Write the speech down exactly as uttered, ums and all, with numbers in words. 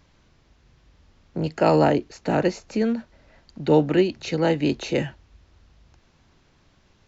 Николай Старостин «Добрый человече».